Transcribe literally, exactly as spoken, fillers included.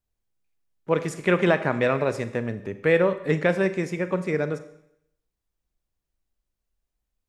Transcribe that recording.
Porque es que creo que la cambiaron recientemente. Pero en caso de que siga considerando